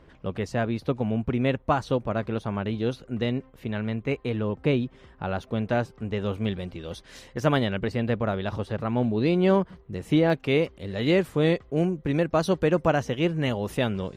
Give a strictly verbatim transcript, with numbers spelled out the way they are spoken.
lo que se ha visto como un primer paso para que los amarillos den finalmente el ok a las cuentas de dos mil veintidós. Esta mañana el presidente por Ávila, José Ramón Budiño, decía que el de ayer fue un primer paso, pero para seguir negociando.